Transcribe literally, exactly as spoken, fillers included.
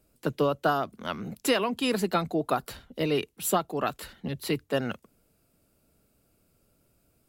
että tuota, siellä on kirsikan kukat, eli sakurat nyt sitten